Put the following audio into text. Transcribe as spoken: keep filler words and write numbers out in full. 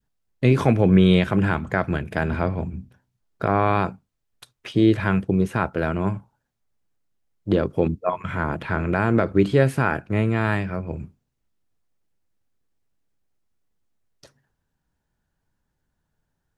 ไอ้ยของผมมีคำถามกลับเหมือนกันนะครับผมก็พี่ทางภูมิศาสตร์ไปแล้วเนาะเดี๋ยวผมลองหาทางด้านแบบวิทยาศาสตร์ง่ายๆครับผม